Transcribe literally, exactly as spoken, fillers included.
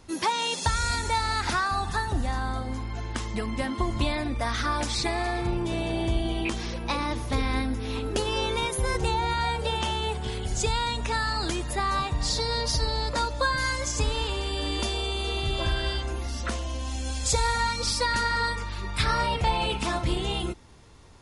陪伴的好朋友，永远不变的好声音 F M 一零四点一，健康理财事事都关心，真善台北调频。